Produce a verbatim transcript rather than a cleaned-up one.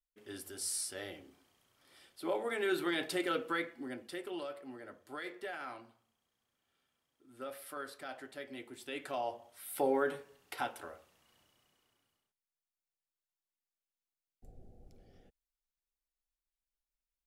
is the same. So what we're going to do is we're going to take a break, we're going to take a look and we're going to break down the first quatre technique, which they call forward quatre.